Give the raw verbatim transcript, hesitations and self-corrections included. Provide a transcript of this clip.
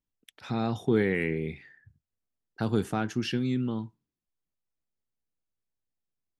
它会它会发出声音吗？